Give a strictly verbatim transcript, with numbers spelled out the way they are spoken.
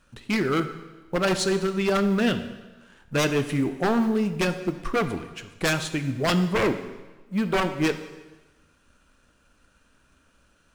Hear what I say to the young men, that if you only get the privilege of casting one vote, you don't get